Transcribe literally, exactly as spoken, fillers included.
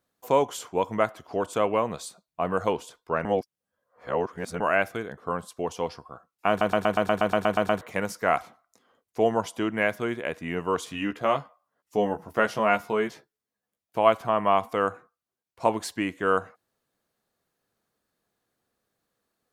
Folks, welcome back to Courtside Wellness. I'm your host, Brian Wolf, former athlete and current sports social worker, and, and, and, and, and, and, and Kenneth Scott, former student athlete at the University of Utah, former professional athlete, five-time author, public speaker,